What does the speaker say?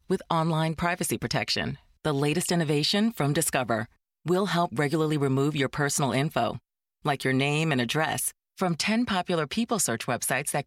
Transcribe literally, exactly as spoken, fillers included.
with online privacy protection. The latest innovation from Discover. We'll help regularly remove your personal info, like your name and address, from ten popular people search websites that